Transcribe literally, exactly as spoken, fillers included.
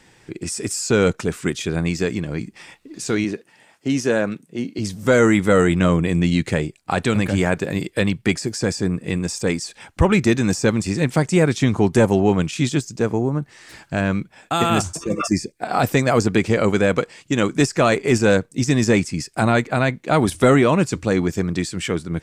It's it's Sir Cliff Richard, and he's a you know he, so he's he's um he, he's very very known in the U K. I don't okay. think he had any any big success in in the States. Probably did in the seventies. In fact, he had a tune called Devil Woman. She's just a devil woman. Um, ah. in the seventies, I think that was a big hit over there. But you know, this guy is a he's in his eighties, and I and I I was very honoured to play with him and do some shows with him.